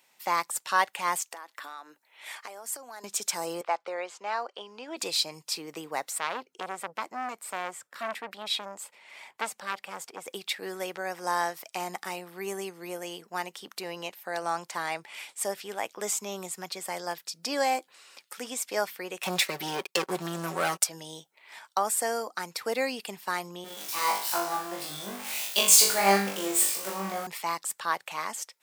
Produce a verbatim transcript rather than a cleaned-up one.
facts podcast dot com. I also wanted to tell you that there is now a new addition to the website. It is a button that says contributions. This podcast is a true labor of love, and I really, really want to keep doing it for a long time. So if you like listening as much as I love to do it, please feel free to contribute. It would mean the world to me. Also, on Twitter, you can find me at Alon Levine. Instagram is Little Known Facts Podcast.